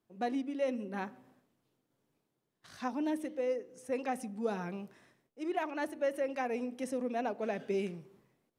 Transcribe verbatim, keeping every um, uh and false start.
ba lebile nna ga gona sepe se nka se buang ebile ga gona sepe se nka reng ke se romela ko lapeng